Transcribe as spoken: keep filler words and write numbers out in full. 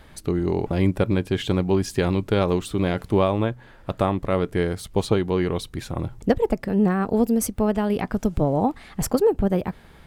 Stojú na internete, ešte neboli stiahnuté, ale už sú neaktuálne a tam práve tie spôsoby boli rozpísané. Dobre, tak na úvod sme si povedali, ako to bolo a skúsme povedať,